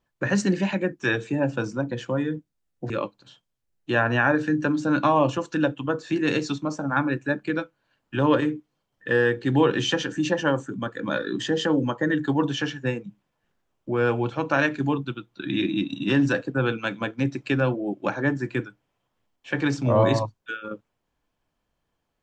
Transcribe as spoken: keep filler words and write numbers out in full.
بحس ان في حاجات فيها فزلكه شويه وفي اكتر. يعني عارف انت مثلا اه شفت اللابتوبات في ايسوس مثلا عملت لاب كده اللي هو ايه، آه كيبورد الشاشه في شاشه في مك... م- شاشه ومكان الكيبورد شاشه تاني، و... وتحط عليها كيبورد بت... ي- ي- يلزق كده بالمagnetic كده و... وحاجات زي كده. مش فاكر اسمه اه. ايسوس.